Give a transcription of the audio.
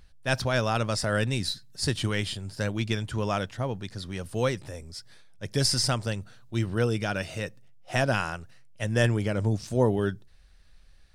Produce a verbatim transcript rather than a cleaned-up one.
That's why a lot of us are in these situations that we get into a lot of trouble, because we avoid things. Like, this is something we really got to hit head on, and then we got to move forward